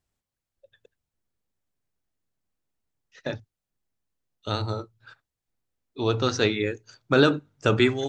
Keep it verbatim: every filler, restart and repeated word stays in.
हाँ हाँ, वो तो सही है। मतलब तभी वो